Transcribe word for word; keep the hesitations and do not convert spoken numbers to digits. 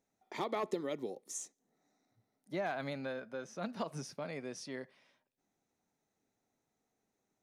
How about them Red Wolves? Yeah, I mean, the, the Sun Belt is funny this year.